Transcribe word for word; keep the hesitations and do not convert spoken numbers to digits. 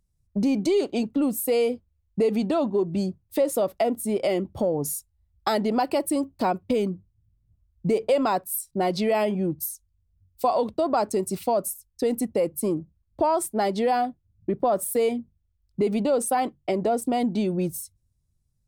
di deal include say davido go be face of M T N Pulse and di marketing campaign dey aim at Nigerian youths. For October twenty-fourth, twenty thirteen, Pulse Nigeria report say davido sign endorsement deal with